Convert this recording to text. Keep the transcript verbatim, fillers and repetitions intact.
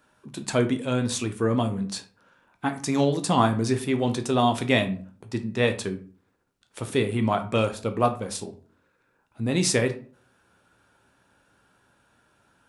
Toby earnestly for a moment, acting all the time as if he wanted to laugh again, but didn't dare to, for fear he might burst a blood vessel. And then he said,